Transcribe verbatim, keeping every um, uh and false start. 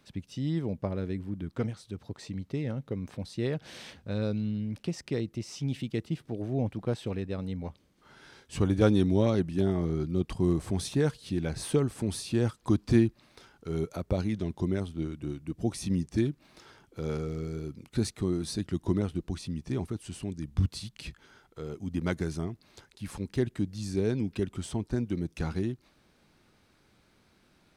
perspective. On parle avec vous de commerce de proximité, hein, comme Foncière. Euh, qu'est-ce qui a été significatif pour vous, en tout cas sur les derniers mois ? Sur les derniers mois, eh bien, euh, notre foncière, qui est la seule foncière cotée euh, à Paris dans le commerce de, de, de proximité, euh, qu'est-ce que c'est que le commerce de proximité ? En fait, ce sont des boutiques euh, ou des magasins qui font quelques dizaines ou quelques centaines de mètres carrés